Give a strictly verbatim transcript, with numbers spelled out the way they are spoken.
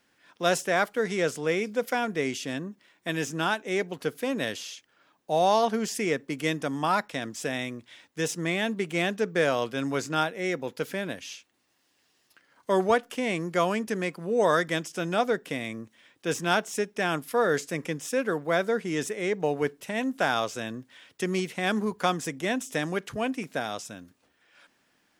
lest after he has laid the foundation and is not able to finish, all who see it begin to mock him, saying, 'This man began to build and was not able to finish.' Or what king, going to make war against another king, does not sit down first and consider whether he is able with ten thousand to meet him who comes against him with twenty thousand?